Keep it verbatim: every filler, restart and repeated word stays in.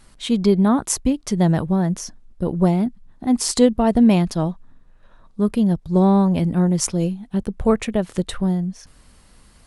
She did not speak to them at once, but went and stood by the mantel, looking up long and earnestly at the portrait of the twins.